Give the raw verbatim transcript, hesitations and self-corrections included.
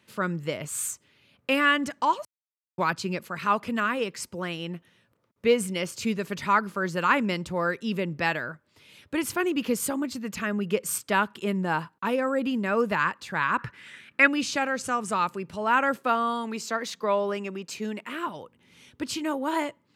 from this. And also watching it for how can I explain business to the photographers that I mentor even better. But it's funny because so much of the time we get stuck in the I already know that trap and we shut ourselves off. We pull out our phone, we start scrolling and we tune out. But you know what?